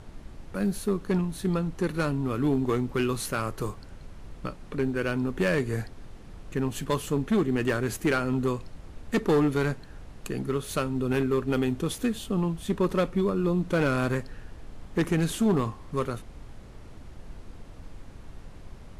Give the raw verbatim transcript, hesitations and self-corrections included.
Penso che non si manterranno a lungo in quello stato, ma prenderanno pieghe, che non si possono più rimediare stirando, e polvere, che ingrossando nell'ornamento stesso non si potrà più allontanare, e che nessuno vorrà